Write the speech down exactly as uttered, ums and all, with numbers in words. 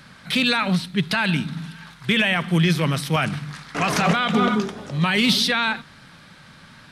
kila hospitali bila ya kuulizwa maswali, kwa sababu maisha